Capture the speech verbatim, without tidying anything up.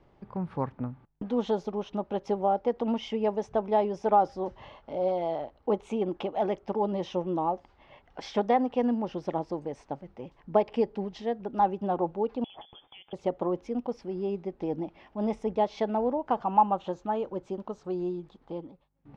Комфортно. Дуже зручно працювати, тому що я виставляю зразу е, оцінки в електронний журнал. Щоденник я не можу зразу виставити. Батьки тут же, навіть на роботі, про оцінку своєї дитини. Вони сидять ще на уроках, а мама вже знає оцінку своєї дитини.